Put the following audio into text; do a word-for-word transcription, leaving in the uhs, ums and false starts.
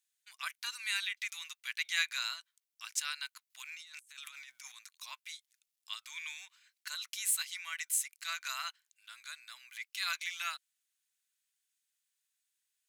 ಅಟ್ಟದ ಮ್ಯಾಲಿಟ್ಟಿದ್ ಒಂದು ಪೆಟಗ್ಯಾಗ ಅಚಾನಕ್ ಪೊನ್ನಿಯಿನ್ ಸೆಲ್ವನ್ ಇದ್ದು ಒಂದು ಕಾಪಿ, ಅದೂನು ಕಲ್ಕಿ ಸಹಿ ಮಾಡಿದ್ ಸಿಕ್ಕಾಗ ನಂಗ ನಂಬ್ಲಿಕ್ಕೆ ಆಗ್ಲಿಲ್ಲ.